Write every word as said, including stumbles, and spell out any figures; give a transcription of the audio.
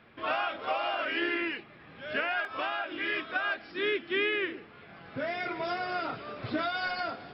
Ακοή και πάλι ταξική. Τέρμα πια.